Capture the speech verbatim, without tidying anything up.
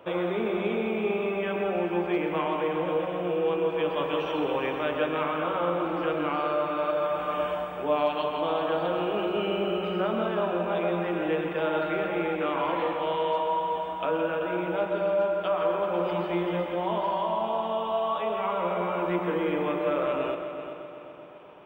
يموج في بعض ونفخ في الصور فجمعناهم جمعا وعرضنا جهنم يومئذ للكافرين عرضا الذين كانت أعينهم في غطاء عن ذكري وكانوا